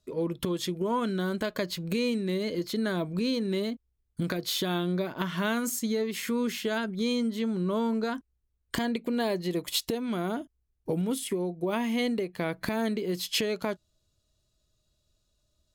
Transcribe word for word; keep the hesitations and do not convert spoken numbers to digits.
orutookye rwona ntakakibwine eki nabwine nkakishanga ahansi y'ebishusha bingi munonga kandi ku nagiire kukitema omusyo gwahendeka kandi ekicweka